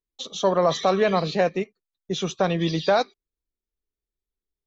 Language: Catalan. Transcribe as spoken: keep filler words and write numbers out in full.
sobre l'estalvi energètic i sostenibilitat